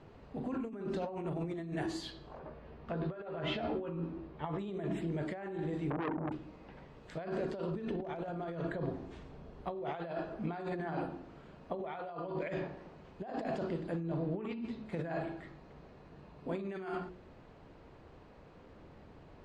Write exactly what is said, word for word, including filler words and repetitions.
وكل من ترونه من الناس قد بلغ شأوا عظيما في المكان الذي هو فيه، فأنت تغبطه على ما يركبه أو على ما يناله أو على وضعه، لا تعتقد أنه ولد كذلك، وإنما